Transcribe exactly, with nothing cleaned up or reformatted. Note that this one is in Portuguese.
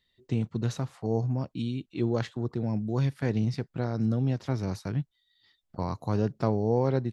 tempo dessa forma e eu acho que eu vou ter uma boa referência para não me atrasar, sabe? Ó, acordar de tal hora, de